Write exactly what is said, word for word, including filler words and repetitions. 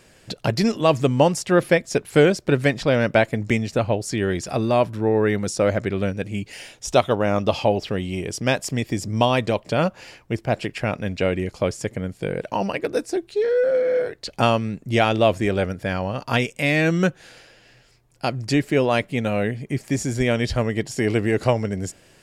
I didn't love the monster effects at first, but eventually I went back and binged the whole series. I loved Rory and was so happy to learn that he stuck around the whole three years. Matt Smith is my Doctor, with Patrick Troughton and Jodie a close second and third. Oh my God, that's so cute. Um, yeah, I love the eleventh hour. I am... I do feel like, you know, if this is the only time we get to see Olivia Colman in this